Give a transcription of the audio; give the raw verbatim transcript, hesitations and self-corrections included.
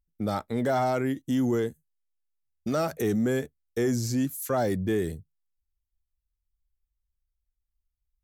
na ngagharị iwe na-eme ezi Fraịde.